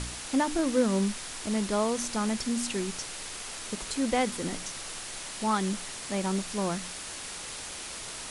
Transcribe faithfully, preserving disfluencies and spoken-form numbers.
An upper room in a dull Stoniton street, with two beds in it, one laid on the floor.